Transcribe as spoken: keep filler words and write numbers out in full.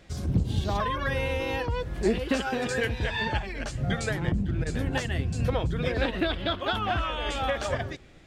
Shawty red. Hey, shawty red. Do the nay-nay. Do the nay-nay. Do the nay-nay. Come on, do the nay-nay.